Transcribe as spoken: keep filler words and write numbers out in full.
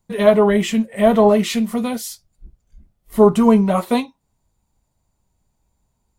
adoration, adulation for this? For doing nothing?